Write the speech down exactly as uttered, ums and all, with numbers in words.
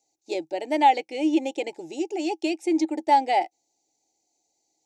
என் பிறந்த நாளுக்கு இன்னைக்கு எனக்கு வீட்லயே கேக் செஞ்சு கொடுத்தாங்க.